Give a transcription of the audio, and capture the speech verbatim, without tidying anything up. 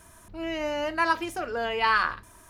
น่ารักที่สุดเลยอ่ะ